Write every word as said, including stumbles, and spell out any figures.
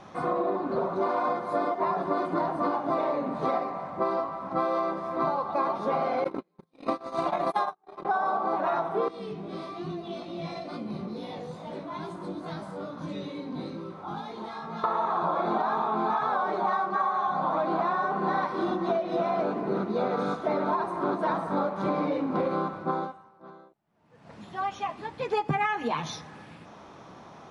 Zosia, co ty wyprawiasz?